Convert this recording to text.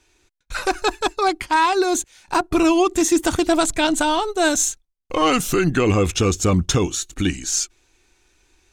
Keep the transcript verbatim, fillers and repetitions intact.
Aber Carlos, ein Brot, das ist doch wieder was ganz anderes. I think I'll have just some toast, please.